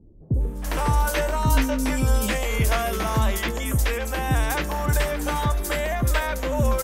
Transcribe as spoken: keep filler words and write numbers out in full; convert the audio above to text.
काल रात दिल्ली है लाई किसने